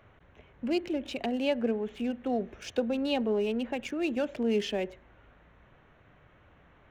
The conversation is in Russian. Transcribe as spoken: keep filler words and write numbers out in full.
Выключи Аллегрову с youtube чтобы не было я не хочу ее слышать